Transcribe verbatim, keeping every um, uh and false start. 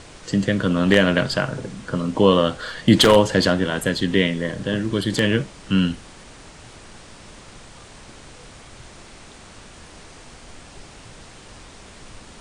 今天可能练了两下，可能过了一周才想起来再去练一练。但是如果去健身，嗯，